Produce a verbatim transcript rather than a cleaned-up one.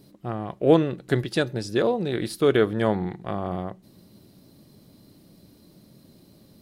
Он компетентно сделан, история в нем